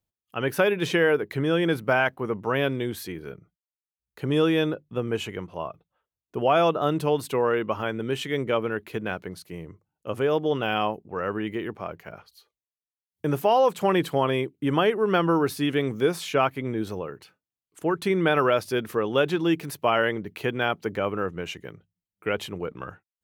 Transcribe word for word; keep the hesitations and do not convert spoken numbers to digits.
I'm excited to share that Chameleon is back with a brand new season. Chameleon, the Michigan Plot. The wild, untold story behind the Michigan governor kidnapping scheme. Available now wherever you get your podcasts. In the fall of twenty twenty, you might remember receiving this shocking news alert. fourteen men arrested for allegedly conspiring to kidnap the governor of Michigan, Gretchen Whitmer.